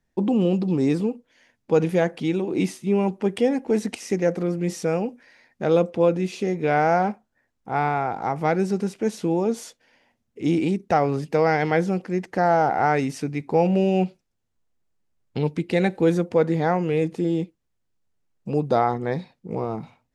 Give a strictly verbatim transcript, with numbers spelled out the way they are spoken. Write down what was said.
todo mundo mesmo pode ver aquilo e se uma pequena coisa que seria a transmissão, ela pode chegar a, a várias outras pessoas e, e tal. Então é mais uma crítica a, a isso, de como uma pequena coisa pode realmente mudar, né? Uma